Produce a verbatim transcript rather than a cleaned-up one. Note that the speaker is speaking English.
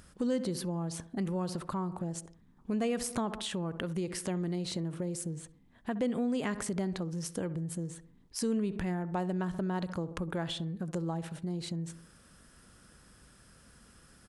Religious wars and wars of conquest, when they have stopped short of the extermination of races, have been only accidental disturbances, soon repaired by the mathematical progression of the life of nations.